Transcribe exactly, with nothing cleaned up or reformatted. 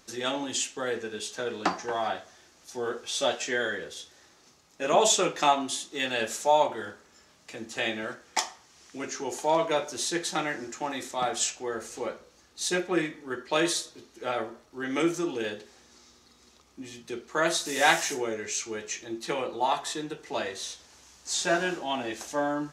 The only spray that is totally dry for such areas. It also comes in a fogger container, which will fog up to six hundred twenty-five square foot. Simply replace, uh, remove the lid, you depress the actuator switch until it locks into place, set it on a firm